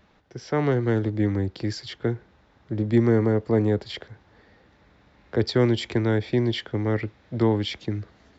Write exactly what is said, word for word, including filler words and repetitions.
Ты самая моя любимая кисочка, любимая моя планеточка. Котеночкина Афиночка Мордовочкин.